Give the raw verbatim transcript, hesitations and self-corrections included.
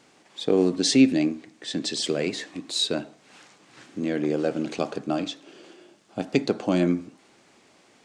So this evening, since it's late, it's uh, nearly eleven o'clock at night, I've picked a poem